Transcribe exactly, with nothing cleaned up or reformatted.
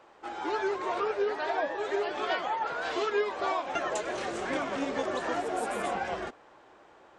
Runimka, runimka!